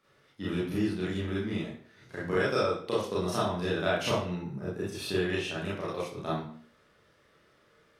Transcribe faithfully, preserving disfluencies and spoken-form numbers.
и в любви с другими людьми. Как бы это то, что на самом деле, да, о чем эти все вещи, они про то, что там